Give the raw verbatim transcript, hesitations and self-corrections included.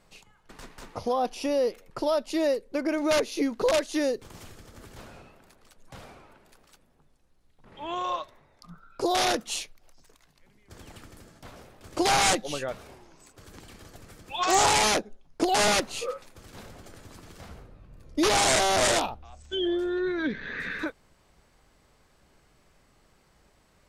Clutch it! Clutch it! They're gonna rush you! Clutch it! Oh. Clutch! Clutch! Oh my god. Ah! Clutch! Yeah!